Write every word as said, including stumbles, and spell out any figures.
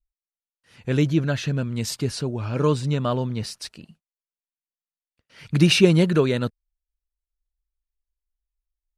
Lidi v našem městě jsou hrozně maloměstský. Když je někdo jen